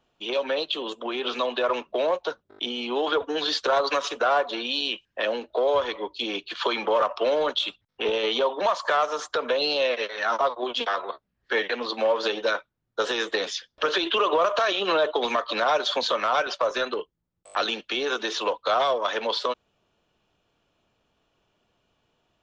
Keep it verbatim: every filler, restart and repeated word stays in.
E realmente os bueiros não deram conta e houve alguns estragos na cidade. Aí, é, um córrego que, que foi embora a ponte é, e algumas casas também é, alagou de água, perdendo os móveis aí da, das residências. A prefeitura agora está indo, né, com os maquinários, funcionários, fazendo a limpeza desse local, a remoção